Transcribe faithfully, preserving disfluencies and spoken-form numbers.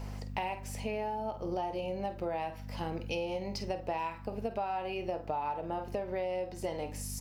Exhale, letting the breath come into the back of the body, the bottom of the ribs, and expand.